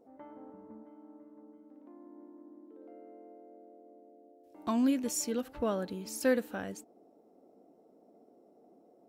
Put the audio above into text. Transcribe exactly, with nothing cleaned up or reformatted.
Only the seal of quality certifies